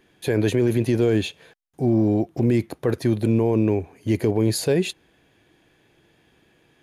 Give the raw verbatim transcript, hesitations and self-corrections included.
Em dois mil e vinte e dois o, o Mick partiu de nono e acabou em sexto.